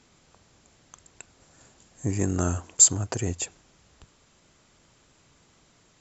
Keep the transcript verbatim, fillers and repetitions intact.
вина смотреть